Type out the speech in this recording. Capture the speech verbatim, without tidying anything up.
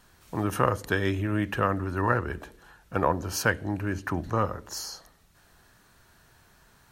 On the first day he returned with a rabbit, and on the second with two birds.